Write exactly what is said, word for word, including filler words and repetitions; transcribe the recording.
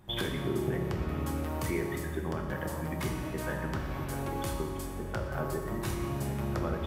Study करू रहे हैं। C M sixteen one data communication के बारे में उसको के साथ हाजिर हैं। हमारा